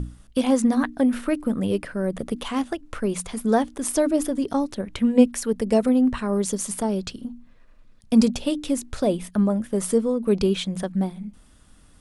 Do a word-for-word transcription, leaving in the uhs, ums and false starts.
It has not unfrequently occurred that the Catholic priest has left the service of the altar to mix with the governing powers of society, and to take his place amongst the civil gradations of men.